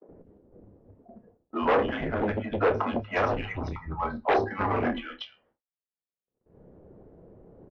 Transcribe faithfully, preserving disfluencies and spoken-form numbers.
The likelihood is that Christianity is the most popular religion.